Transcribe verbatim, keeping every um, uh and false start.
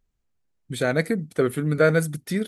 مش عناكب؟ طب الفيلم ده ناس بتطير؟